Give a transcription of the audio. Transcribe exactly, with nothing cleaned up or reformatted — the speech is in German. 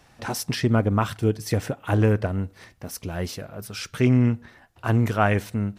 Tastenschema gemacht wird, ist ja für alle dann das Gleiche. Also springen, angreifen,